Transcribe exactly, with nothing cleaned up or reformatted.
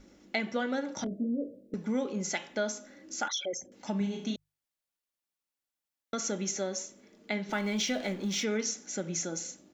employment continued to grow in sectors such as community services and financial and insurance services.